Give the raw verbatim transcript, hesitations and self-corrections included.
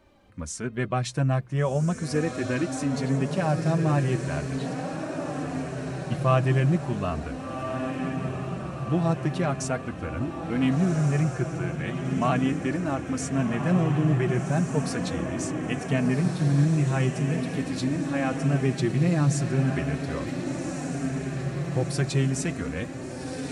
ve başta nakliye olmak üzere tedarik zincirindeki artan maliyetlerdir ifadelerini kullandı. Bu hattaki aksaklıkların, önemli ürünlerin kıtlığı ve maliyetlerin artmasına neden olduğunu belirten Koksaçeyiz, etkenlerin tümünün nihayetinde tüketicinin hayatına ve cebine yansıdığını belirtiyor. Koksaçeyiz'e göre,